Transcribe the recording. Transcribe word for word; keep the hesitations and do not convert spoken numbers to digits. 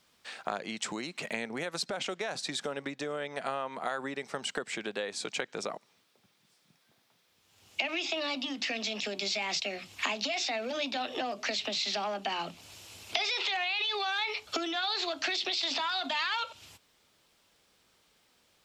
uh, each week. And we have a special guest who's going to be doing um, our reading from Scripture today. So check this out. Everything I do turns into a disaster. I guess I really don't know what Christmas is all about. Isn't there anyone who knows what Christmas is all about?